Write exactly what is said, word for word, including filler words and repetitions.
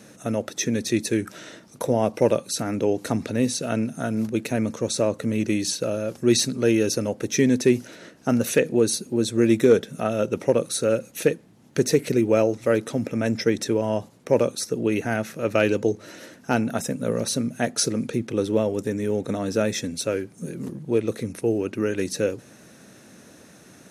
an opportunity to acquire products and or companies, and, and we came across Archimedes uh, recently as an opportunity, and the fit was, was really good. Uh, the products uh, fit particularly well, very complementary to our products that we have available, and I think there are some excellent people as well within the organisation, so we're looking forward really to